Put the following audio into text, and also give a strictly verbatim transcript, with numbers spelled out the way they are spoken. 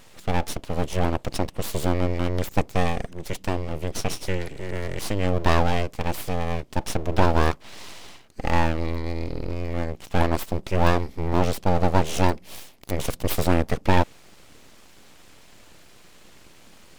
która przeprowadziła na początku sezonu, no niestety gdzieś tam w większości się nie udała i teraz ta przebudowa, która nastąpiła, może spowodować, że, że w tym sezonie tych playoff